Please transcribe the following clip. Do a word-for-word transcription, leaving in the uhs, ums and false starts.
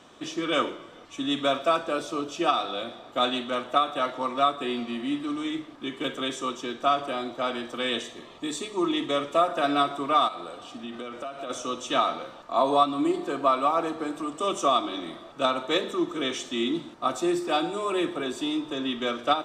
și rău, și libertatea socială ca libertatea acordată individului de către societatea în care trăiește. Desigur, libertatea naturală și libertatea socială au o anumită valoare pentru toți oamenii, dar pentru creștini acestea nu reprezintă libertate